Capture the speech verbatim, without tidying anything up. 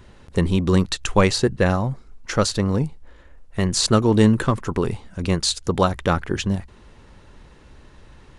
Then he blinked twice at Dal, trustingly, and snuggled in comfortably against the Black Doctor's neck.